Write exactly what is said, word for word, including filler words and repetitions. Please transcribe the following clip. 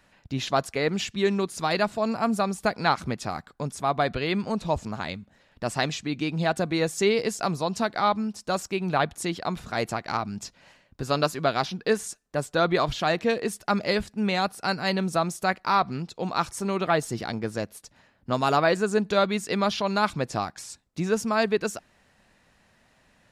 Die Schwarz-Gelben spielen nur zwei davon am Samstagnachmittag, und zwar bei Bremen und Hoffenheim. Das Heimspiel gegen Hertha B S C ist am Sonntagabend, das gegen Leipzig am Freitagabend. Besonders überraschend ist, das Derby auf Schalke ist am elften März an einem Samstagabend um achtzehn Uhr dreißig angesetzt. Normalerweise sind Derbys immer schon nachmittags. Dieses Mal wird es